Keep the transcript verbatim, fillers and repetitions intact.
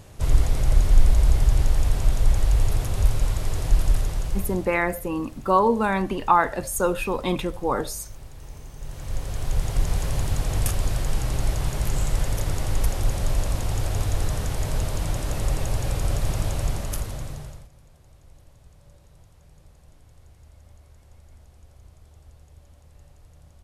It's embarrassing. Go learn the art of social intercourse.